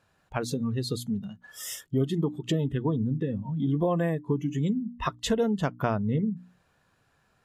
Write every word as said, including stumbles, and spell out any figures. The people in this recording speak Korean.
발생을 했었습니다. 여진도 걱정이 되고 있는데요. 일본에 거주 중인 박철현 작가님